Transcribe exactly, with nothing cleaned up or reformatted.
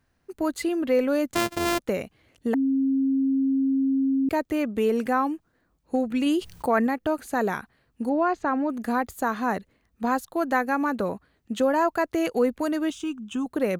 ᱯᱚᱪᱷᱤᱢ ᱨᱮᱞᱣᱮ ᱛᱮ ᱞᱮᱠᱟᱛᱮ ᱵᱮᱞᱜᱟᱢ, ᱦᱩᱵᱞᱤ, ᱠᱚᱨᱱᱟᱴᱚᱠ ᱥᱟᱞᱟᱜ ᱜᱳᱣᱟ ᱥᱟᱹᱢᱩᱫ ᱜᱷᱟᱴ ᱥᱟᱦᱟᱨ ᱵᱷᱟᱥᱠᱳ ᱫᱟ ᱜᱟᱢᱟ ᱫᱚ ᱡᱚᱲᱟᱣ ᱠᱟᱛᱮ ᱳᱣᱯᱚᱱᱤᱵᱮᱥᱤᱠ ᱡᱩᱜᱽ ᱨᱮ